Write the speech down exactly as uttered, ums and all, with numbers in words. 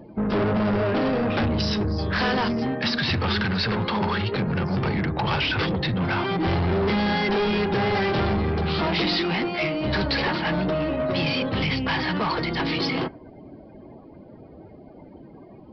Est-ce que c'est parce que nous avons trop ri que nous n'avons pas eu le courage d'affronter nos larmes? Je souhaite que toute la famille visite l'espace à bord de ta fusée.